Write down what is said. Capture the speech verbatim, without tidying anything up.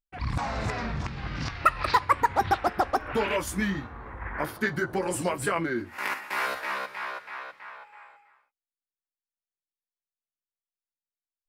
Porozumij, a wtedy porozmawiamy.